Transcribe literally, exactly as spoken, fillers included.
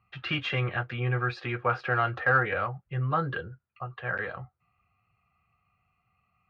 to teaching at the University of Western Ontario in London, Ontario.